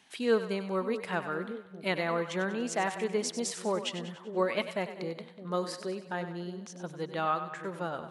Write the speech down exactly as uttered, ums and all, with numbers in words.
Few of them were recovered, and our journeys after this misfortune were effected mostly by means of the dog Travaux.